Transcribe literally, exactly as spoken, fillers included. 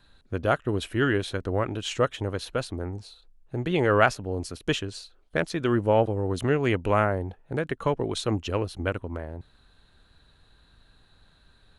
The doctor was furious at the wanton destruction of his specimens, and being irascible and suspicious, fancied the revolver was merely a blind and that the culprit was some jealous medical man.